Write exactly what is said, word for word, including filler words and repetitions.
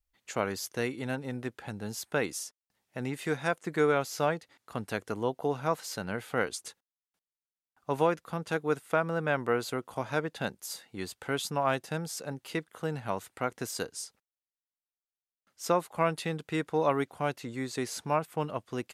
Try to stay in an independent space, and if you have to go outside, contact the local health center first. Avoid contact with family members or cohabitants, use personal items, and keep clean health practices. Self-quarantined people are required to use a smartphone application